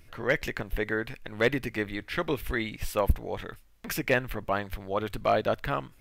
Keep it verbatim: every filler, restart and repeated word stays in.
correctly configured and ready to give you trouble-free soft water. Thanks again for buying from water to buy dot com.